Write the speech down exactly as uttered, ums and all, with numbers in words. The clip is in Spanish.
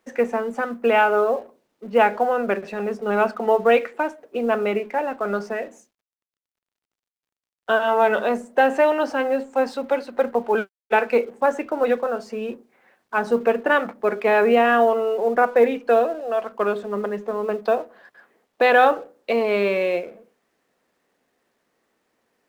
que se han sampleado ya como en versiones nuevas, como Breakfast in America, ¿la conoces? Ah, bueno, esta hace unos años fue súper, súper popular, que fue así como yo conocí a Supertramp, porque había un, un raperito, no recuerdo su nombre en este momento, pero eh,